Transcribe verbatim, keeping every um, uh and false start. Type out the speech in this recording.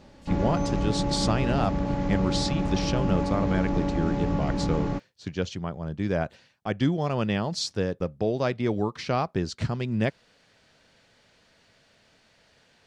If you want to just sign up and receive the show notes automatically to your inbox, so suggest you might want to do that. I do want to announce that the Bold Idea Workshop is coming next